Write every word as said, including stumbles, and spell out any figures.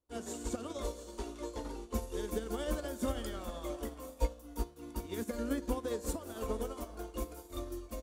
Saludos desde el Muelle del Sueño. Y es el ritmo de Zona del Coconó.